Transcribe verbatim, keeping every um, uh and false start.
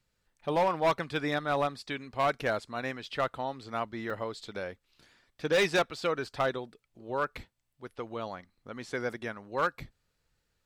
Hello and welcome to the M L M Student Podcast. My name is Chuck Holmes and I'll be your host today. Today's episode is titled Work with the Willing. Let me say that again. Work